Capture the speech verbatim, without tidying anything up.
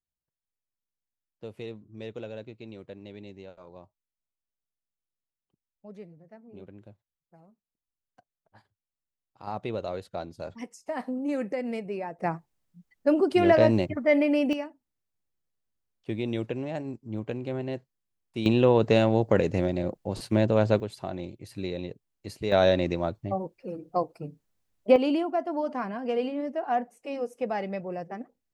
तो फिर मेरे को लग रहा है क्योंकि न्यूटन ने भी नहीं दिया होगा। मुझे नहीं पता भाई। न्यूटन का। बताओ। आप ही बताओ इसका आंसर। अच्छा, न्यूटन ने दिया था। तुमको क्यों लगा न्यूटन कि ने। न्यूटन ने नहीं दिया? क्योंकि न्यूटन में यार, न्यूटन के मैंने तीन लो होते हैं वो पढ़े थे मैंने, उसमें तो ऐसा कुछ था नहीं, इसलिए नहीं- इसलिए आया नहीं दिमाग में। Okay okay. गैलीलियो का तो वो था ना, गैलीलियो ने तो अर्थ के उसके बारे में बोला था ना।